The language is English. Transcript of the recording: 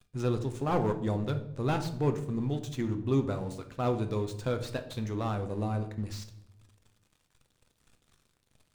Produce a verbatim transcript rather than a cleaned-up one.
There's a little flower up yonder, the last bud from the multitude of bluebells that clouded those turf steps in July with a lilac mist.